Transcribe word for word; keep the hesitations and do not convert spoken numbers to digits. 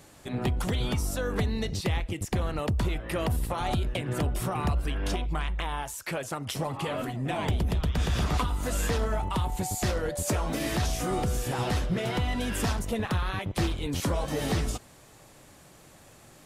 The greaser in the jacket's gonna pick a fight, and they'll probably kick my ass cause I'm drunk every night. Officer, officer, tell me the truth. How many times can I get in trouble with